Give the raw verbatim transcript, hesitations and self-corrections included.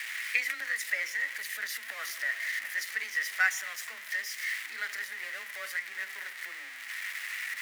És una despesa que es pressuposta, després es passen els comptes i la tresorera ho posa al llibre corresponent.